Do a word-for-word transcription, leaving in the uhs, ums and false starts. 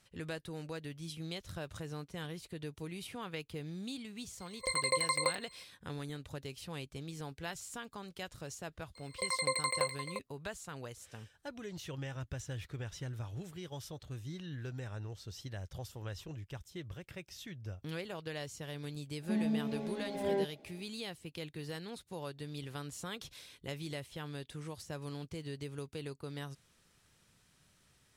Le bateau en bois de dix-huit mètres présentait un risque de pollution avec mille huit cents litres de gasoil. Un moyen de protection a été mis en place. cinquante-quatre sapeurs-pompiers sont intervenus au bassin ouest. À Boulogne-sur-Mer, un passage commercial va rouvrir en centre-ville. Le maire annonce aussi la transformation du quartier Brecrec Sud. Oui, lors de la cérémonie des vœux, le maire de Boulogne, Frédéric Cuvillier, a fait quelques annonces pour deux mille vingt-cinq. La ville affirme toujours sa volonté de développer le commerce